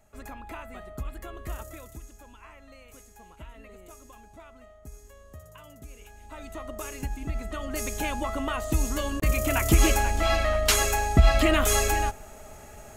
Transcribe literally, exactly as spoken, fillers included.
Kamikaze, but the cause of kamikaze. I feel twitching from my eyelid, twitching from my eyelid. Niggas talk about me probably. I don't get it. How you talk about it if you niggas don't live it? Can't walk in my shoes, little nigga. Can I kick it? Can I?